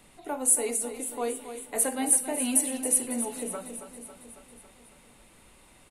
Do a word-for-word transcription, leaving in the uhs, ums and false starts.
para vocês do que foi essa grande experiência de ter sido em Nufba.